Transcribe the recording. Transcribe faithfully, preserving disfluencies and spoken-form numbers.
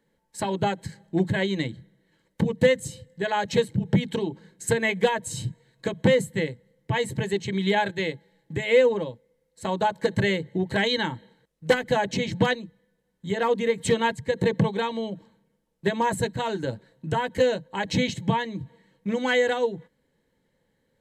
s-au dat Ucrainei. Puteți de la acest pupitru să negați că peste paisprezece miliarde de euro s-au dat către Ucraina? Dacă acești bani erau direcționați către programul de masă caldă, dacă acești bani nu mai erau